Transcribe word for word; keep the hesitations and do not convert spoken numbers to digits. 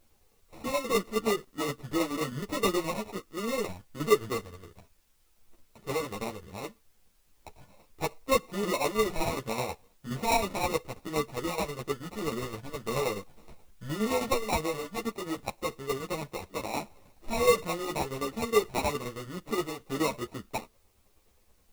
그런 것들을 기존으로 유지되려고 하고 있느냐, 이게 문제가 되는 겁니다. 저번에 말하자면 법적 기율이 없는 상황에서 이상한 사람의 법칙을 적용하는 것을 유지를 하는데 유명성 방법은 사실적인 법적 기율을 인정할 수 없거나 사회 정의 방법을 선별 바람이라는 유치를 고려할 수 있다.